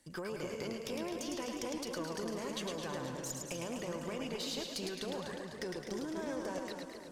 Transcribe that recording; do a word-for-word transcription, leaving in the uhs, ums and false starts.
Graded and guaranteed identical to natural diamonds, and they're ready to ship to your door. Go to Blue Nile dot com.